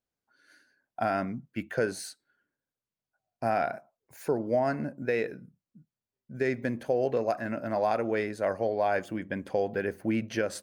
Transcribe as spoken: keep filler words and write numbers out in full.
um, because uh, for one, they they've been told a lot in, in a lot of ways our whole lives we've been told that if we just